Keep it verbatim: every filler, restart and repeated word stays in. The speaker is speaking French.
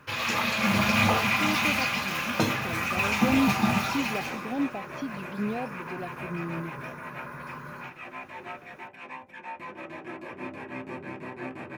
constitue la plus grande partie du vignoble de la commune.